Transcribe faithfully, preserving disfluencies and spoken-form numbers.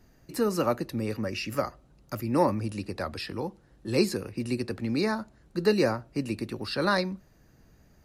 יצר זרק את מאיר מהישיבה, אבינועם הדליק את אבא שלו, לייזר הדליק את הפנימייה, גדליה הדליק את ירושלים,